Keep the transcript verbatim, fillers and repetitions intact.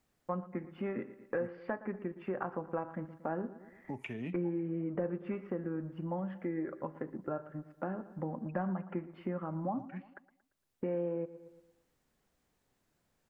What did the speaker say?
Culture, euh, chaque culture a son plat principal. Ok. Et d'habitude, c'est le dimanche qu'on fait le plat principal. Bon, dans ma culture à moi, c'est